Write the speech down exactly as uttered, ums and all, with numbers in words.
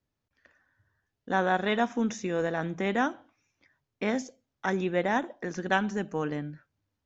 La darrera funció de l'antera és alliberar els grans de pol·len.